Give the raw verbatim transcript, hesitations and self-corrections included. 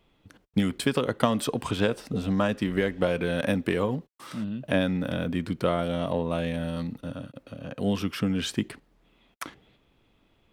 nieuw Twitter-account is opgezet. Dat is een meid die werkt bij de N P O. Mm-hmm. En uh, die doet daar uh, allerlei uh, uh, onderzoeksjournalistiek.